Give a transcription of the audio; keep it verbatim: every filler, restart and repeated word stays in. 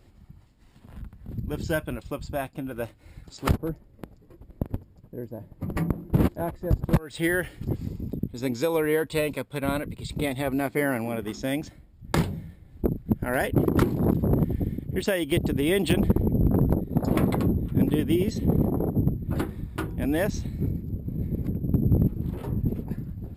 lifts up and it flips back into the sleeper. There's a access doors here. There's an auxiliary air tank I put on it because you can't have enough air on one of these things. Alright, here's how you get to the engine. Undo these and this.